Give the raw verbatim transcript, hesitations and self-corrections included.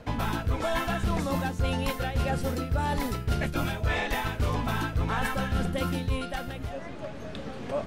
rumba, rumba, rumba, rumba, sin y traiga a su rival. Esto me huele a rumba, rumba. Hasta unos tequilitas me...